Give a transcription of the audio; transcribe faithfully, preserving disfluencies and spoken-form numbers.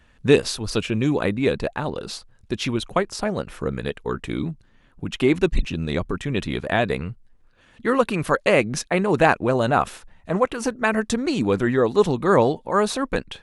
This was such a new idea to Alice that she was quite silent for a minute or two, which gave the pigeon the opportunity of adding, "You're looking for eggs, I know that well enough, and what does it matter to me whether you're a little girl or a serpent?"